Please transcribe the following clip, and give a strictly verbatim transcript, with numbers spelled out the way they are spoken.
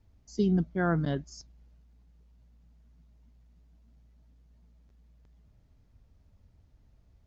Seen the pyramids.